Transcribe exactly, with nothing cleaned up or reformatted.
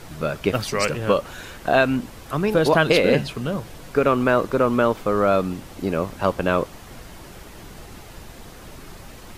uh, gifts That's and right, stuff. Yeah. But um, I mean, first hand experience from Mel. Good on Mel. Good on Mel for um, you know helping out.